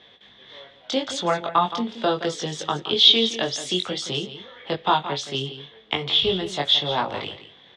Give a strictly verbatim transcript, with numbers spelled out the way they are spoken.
Dick's work often focuses on issues of secrecy, hypocrisy, and human sexuality.